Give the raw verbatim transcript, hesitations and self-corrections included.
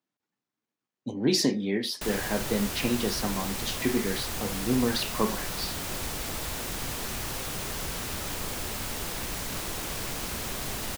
In recent years, there have been changes among distributors of numerous programs.